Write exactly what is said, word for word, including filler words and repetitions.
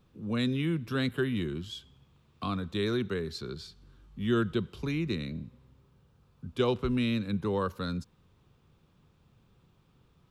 When you drink or use on a daily basis, you're depleting dopamine, endorphins,